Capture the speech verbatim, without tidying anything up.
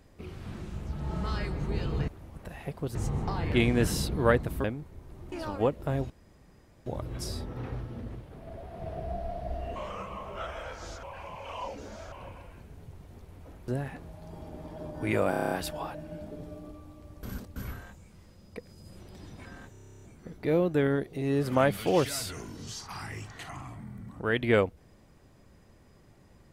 What the heck was this? Getting this right the first time is what I want. That we are as one. Okay. There we go. There is my force. Ready to go.